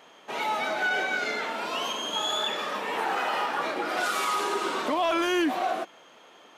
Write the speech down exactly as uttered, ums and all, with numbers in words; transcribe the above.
Kom aan, lief!